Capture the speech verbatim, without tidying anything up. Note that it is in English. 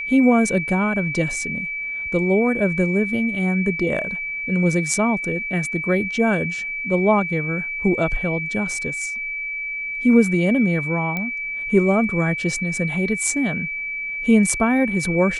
He was a God of destiny, the Lord of the living and the dead, and was exalted as the great judge, the lawgiver who upheld justice. He was the enemy of wrong. He loved righteousness and hated sin. He inspired his worship